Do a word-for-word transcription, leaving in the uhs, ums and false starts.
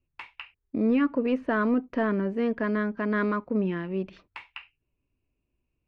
nnya ku bisaamu ttaano zenkanankana amakumi abiri.